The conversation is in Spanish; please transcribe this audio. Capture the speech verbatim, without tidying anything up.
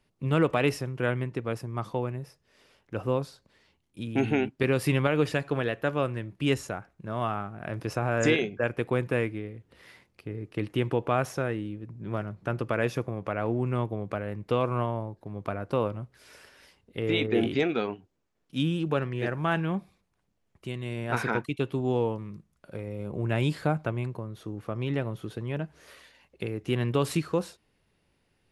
No lo parecen, realmente parecen más jóvenes los dos. Y, Ujú. pero sin embargo ya es como la etapa donde empieza, ¿no? A, a empezar a dar- Sí, darte cuenta de que, que, que el tiempo pasa y bueno, tanto para ellos como para uno, como para el entorno, como para todo, ¿no? sí, te Eh, entiendo. y bueno, mi Te- hermano tiene, hace Ajá, poquito tuvo mm, eh, una hija también con su familia, con su señora. Eh, tienen dos hijos